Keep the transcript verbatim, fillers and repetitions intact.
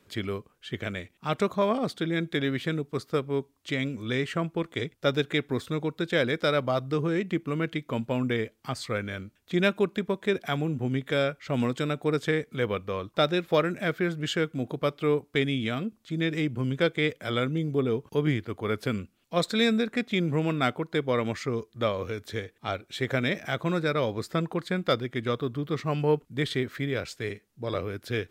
ছিল সেখানে। আটক হওয়া অস্ট্রেলিয়ান টেলিভিশন উপস্থাপক চেং লে সম্পর্কে তাদেরকে প্রশ্ন করতে চাইলে তারা বাধ্য হয়ে ডিপ্লোম্যাটিক কম্পাউন্ডে আশ্রয় নেন। চীনা কর্তৃপক্ষের এমন ভূমিকা সমালোচনা করেছে লেবার দল। তাদের ফরেন অ্যাফেয়ার্স বিষয়ক মুখপাত্র পেনি ইয়াং চীনের এই ভূমিকাকে অ্যালার্মিং বলেও অভিহিত করেছেন। অস্ট্রেলিয়ানদেরকে চীন ভ্রমণ না করতে পরামর্শ দেওয়া হয়েছে, আর সেখানে এখনও যারা অবস্থান করছেন তাদেরকে যত দ্রুত সম্ভব দেশে ফিরে আসতে বলা হয়েছে।